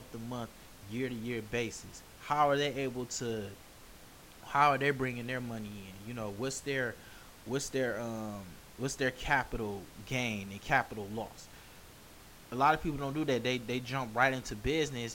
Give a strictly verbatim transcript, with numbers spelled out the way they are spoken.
to month, year to year basis? How are they able to, how are they bringing their money in? You know, what's their, what's their, um, what's their capital gain and capital loss? A lot of people don't do that. They they jump right into business